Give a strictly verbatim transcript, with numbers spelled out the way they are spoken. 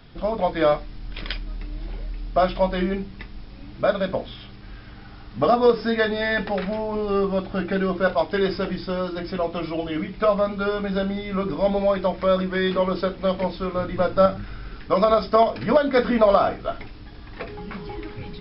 trente, trente et un. Page trente et un. Bonne réponse. Bravo, c'est gagné pour vous, euh, votre cadeau offert par Téléserviceuse. Excellente journée, huit heures vingt-deux, mes amis. Le grand moment est enfin arrivé dans le sept neuf en ce lundi matin. Dans un instant, Johan Catherine en live.